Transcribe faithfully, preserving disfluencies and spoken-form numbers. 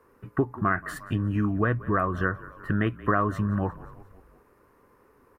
bookmarks in your web browser to make browsing more